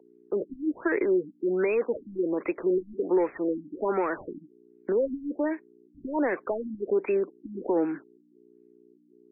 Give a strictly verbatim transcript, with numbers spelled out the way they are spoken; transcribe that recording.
Een vroeger is de metergoede met de klimaatoplossingen van morgen. Meer weten? Ga naar kans.com.